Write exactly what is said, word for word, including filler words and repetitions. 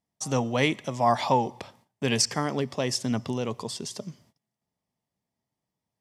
the weight of our hope that is currently placed in a political system.